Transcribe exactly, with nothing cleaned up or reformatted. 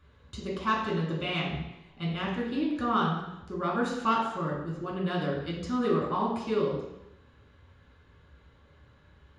to the captain of the band, and after he had gone, the robbers fought for it with one another until they were all killed.